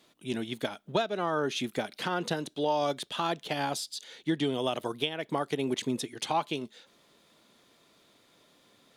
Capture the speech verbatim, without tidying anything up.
you know, you've got webinars, you've got content, blogs, podcasts, you're doing a lot of organic marketing, which means that you're talking